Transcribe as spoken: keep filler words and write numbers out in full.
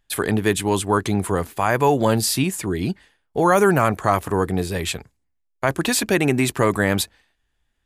for individuals working for a five oh one c three or other nonprofit organization. By participating in these programs,